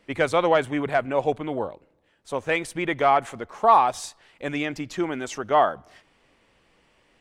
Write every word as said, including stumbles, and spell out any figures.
because otherwise we would have no hope in the world. So thanks be to God for the cross and the empty tomb in this regard.